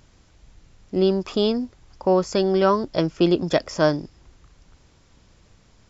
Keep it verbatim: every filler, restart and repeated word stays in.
Lim Pin Koh Seng Leong and Philip Jackson